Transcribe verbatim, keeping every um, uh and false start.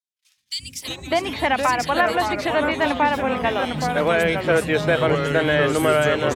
Δεν ήξερα πάρα πολλά, απλώς ήξερα ότι ήταν πάρα πολύ καλό. Εγώ ήξερα ότι ο Στέφανος ήταν νούμερο ένα.